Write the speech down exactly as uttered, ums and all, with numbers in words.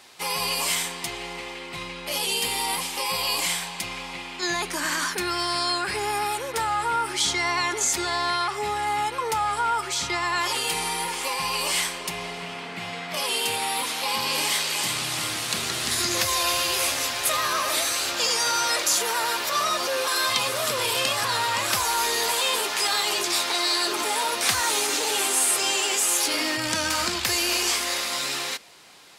Like a roaring ocean, slow in motion. Lay down your troubled mind. We are only kind and will kindly cease to be.